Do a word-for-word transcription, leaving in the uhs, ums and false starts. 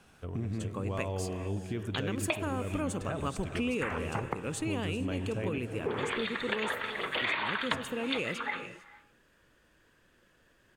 Ανάμεσα στα πρόσωπα που αποκλείονται από τη Ρωσία είναι και ο πολιτιακός πρωθυπουργός της Νότιας Αυστραλίας,